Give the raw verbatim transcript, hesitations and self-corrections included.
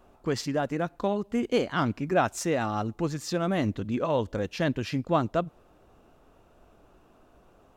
questi dati raccolti e anche grazie al posizionamento di oltre centocinquanta